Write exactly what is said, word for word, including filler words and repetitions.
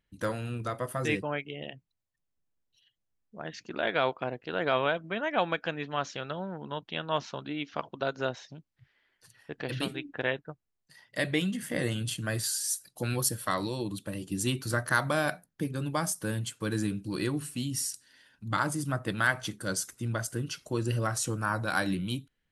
Então dá pra Sei fazer. como é que é. Mas que legal, cara, que legal. É bem legal o mecanismo assim. Eu não, não tinha noção de faculdades assim. Essa É questão de bem, crédito. é bem diferente, mas como você falou dos pré-requisitos, acaba pegando bastante. Por exemplo, eu fiz bases matemáticas que tem bastante coisa relacionada a limites.